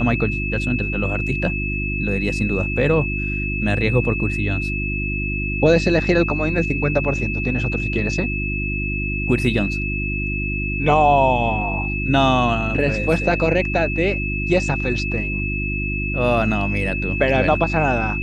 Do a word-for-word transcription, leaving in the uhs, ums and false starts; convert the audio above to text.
Michael Jackson entre los artistas, lo diría sin dudas, pero me arriesgo por Quincy Jones. Puedes elegir el comodín del cincuenta por ciento. Tienes otro si quieres, ¿eh? Quincy Jones. No. No. no Respuesta correcta de Jessa Felstein. Oh, no, mira tú. Pero bueno. No pasa nada.